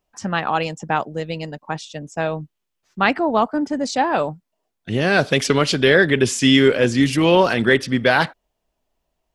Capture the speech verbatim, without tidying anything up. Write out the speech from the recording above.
to my audience about living in the question. So Michael, welcome to the show. Yeah, thanks so much, Adair. Good to see you as usual and great to be back.